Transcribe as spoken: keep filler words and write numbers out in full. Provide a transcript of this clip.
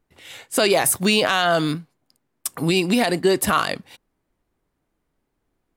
So yes, we um we we had a good time.